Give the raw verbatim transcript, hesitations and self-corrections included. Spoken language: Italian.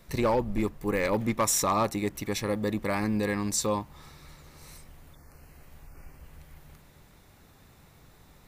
altri hobby oppure hobby passati che ti piacerebbe riprendere, non so.